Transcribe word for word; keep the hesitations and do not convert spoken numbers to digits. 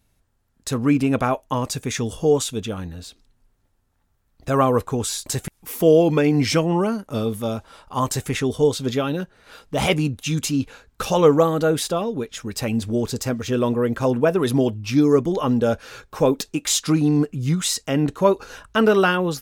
to reading about artificial horse vaginas. There are, of course, four main genres of uh, artificial horse vagina. The heavy-duty Colorado style, which retains water temperature longer in cold weather, is more durable under, quote, extreme use, end quote, and allows